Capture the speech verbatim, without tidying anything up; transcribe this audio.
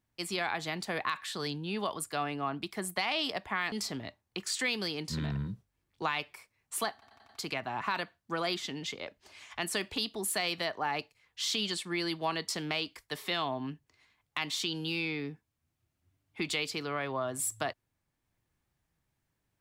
Ezio Argento actually knew what was going on because they apparently intimate, extremely intimate, mm. like slept together, had a relationship. And so people say that like she just really wanted to make the film and she knew who J T Leroy was, but